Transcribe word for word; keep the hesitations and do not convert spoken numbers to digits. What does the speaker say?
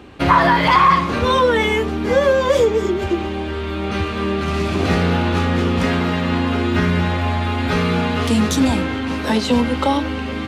元気ね。大丈夫か？